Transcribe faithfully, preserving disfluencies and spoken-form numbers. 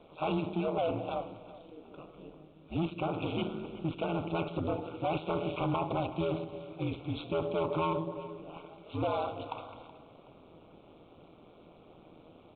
How do you feel right now? He's kind of, he, he's kind of flexible. If I start to come up like this, and you, you still feel cold, stop.